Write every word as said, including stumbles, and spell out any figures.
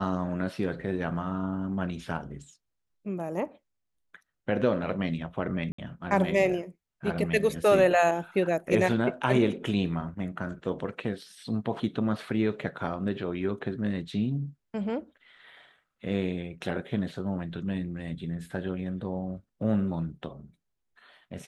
a una ciudad que se llama Manizales. Vale. Perdón, Armenia, fue Armenia. Armenia. Armenia. ¿Y qué te Armenia, gustó de sí. la ciudad? Es ¿Tienes una, ay, el clima, me encantó porque es un poquito más frío que acá donde yo vivo, que es Medellín. Ujú. Eh, claro que en estos momentos en Medellín está lloviendo un montón. Es